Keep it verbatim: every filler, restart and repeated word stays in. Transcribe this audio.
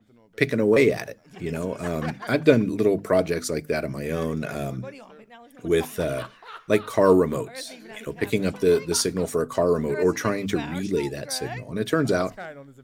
picking away at it. You know, um, I've done little projects like that on my own um, with uh, like car remotes, you know, picking up the, the signal for a car remote or trying to relay that signal. And it turns out